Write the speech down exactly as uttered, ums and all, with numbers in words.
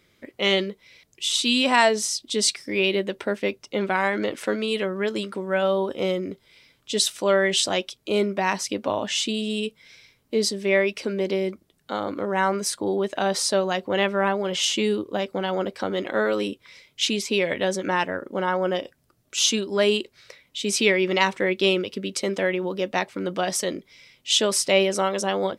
And she has just created the perfect environment for me to really grow and just flourish, like, in basketball. She is very committed um, around the school with us. So, like, whenever I want to shoot, like, when I want to come in early, she's here. It doesn't matter. When I want to shoot late, she's here. Even after a game, it could be ten thirty. We'll get back from the bus, and she'll stay as long as I want